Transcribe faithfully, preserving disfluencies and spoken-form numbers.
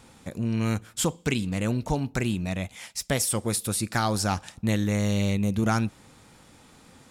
un sopprimere, un comprimere. Spesso questo si causa nelle, ne durante